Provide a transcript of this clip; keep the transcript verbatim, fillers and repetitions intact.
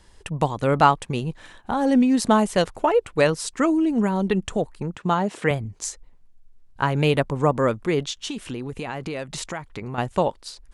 to bother about me. I'll amuse myself quite well strolling round and talking to my friends." I made up a rubber of bridge chiefly with the idea of distracting my thoughts.